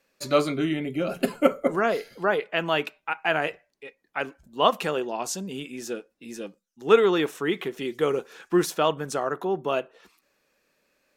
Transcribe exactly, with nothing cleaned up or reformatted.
it doesn't do you any good. Right, right. And like, and I, I love Kelly Lawson. He, he's a, he's a literally a freak if you go to Bruce Feldman's article, but